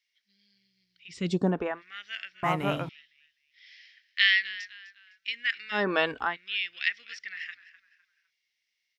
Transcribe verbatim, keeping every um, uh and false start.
He said, you're going to be a mother of many. Mother of... And in that moment, I knew whatever was going to happen,